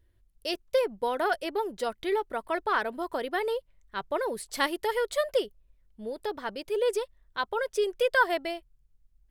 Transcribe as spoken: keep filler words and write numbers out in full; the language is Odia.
ଏତେ ବଡ଼ ଏବଂ ଜଟିଳ ପ୍ରକଳ୍ପ ଆରମ୍ଭ କରିବା ନେଇ ଆପଣ ଉତ୍ସାହିତ ହେଉଛନ୍ତି? ମୁଁ ତ ଭାବିଥିଲି ଯେ ଆପଣ ଚିନ୍ତିତ ହେବେ।